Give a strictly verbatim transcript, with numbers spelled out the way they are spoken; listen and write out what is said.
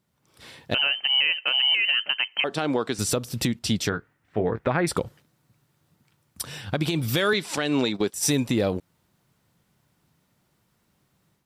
And part-time work as a substitute teacher for the high school. I became very friendly with Cynthia